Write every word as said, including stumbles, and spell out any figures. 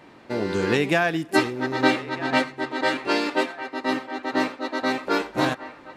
De l'égalité.